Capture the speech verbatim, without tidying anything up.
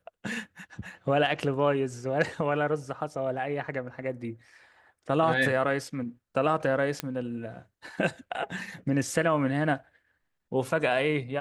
ولا اكل بايظ ولا ولا رز حصى ولا اي حاجه من الحاجات دي. طلعت تمام. يا ريس من طلعت يا ريس من ال... من السنه ومن هنا. وفجاه ايه